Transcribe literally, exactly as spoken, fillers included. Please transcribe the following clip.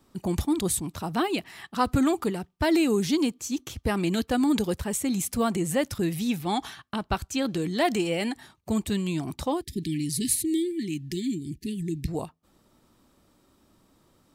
comprendre son travail, rappelons que la paléogénétique permet notamment de retracer l'histoire des êtres vivants à partir de l'A D N contenu entre autres dans les ossements, les dents ou encore le bois.